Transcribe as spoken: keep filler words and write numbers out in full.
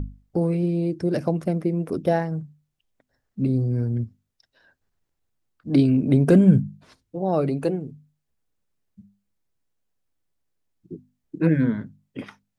tôi tôi lại không xem phim cổ trang. Điền Điền Điền Kinh, đúng rồi, Điền Kinh. Ừ.